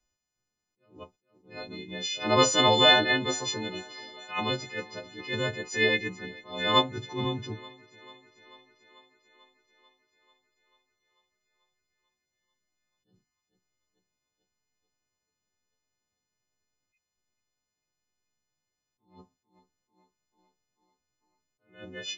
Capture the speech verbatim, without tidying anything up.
والله يعني انا بس انا والله قلقان بس عشان ال- عملت كانت قبل كده كانت سيئه جدا، فيا رب تكونوا انتوا. تمام، ماشي.